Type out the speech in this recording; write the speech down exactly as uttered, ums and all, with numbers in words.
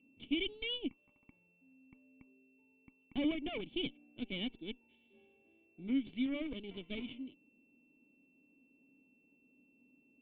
kidding me? Oh wait, no, it hit. Okay, that's good. Move zero and his evasion